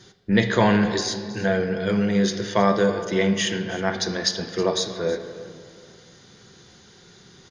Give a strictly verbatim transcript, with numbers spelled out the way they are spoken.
Nikon is known only as the father of the ancient anatomist and philosopher.